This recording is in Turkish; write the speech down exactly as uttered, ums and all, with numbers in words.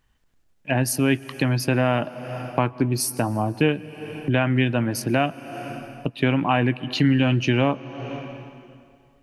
Elsewhere Kick'te mesela farklı bir sistem vardı. Plan birde mesela atıyorum aylık iki milyon ciro